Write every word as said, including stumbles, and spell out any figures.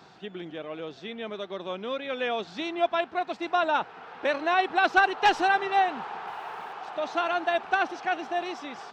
Χίμπλιγκερ, ο Λεοζίνιο με τον Κορδονούρη. Ο Λεοζίνιο πάει πρώτο στην μπάλα. Περνάει, πλασάρει τέσσερα μηδέν. Στο σαράντα επτά στις καθυστερήσεις.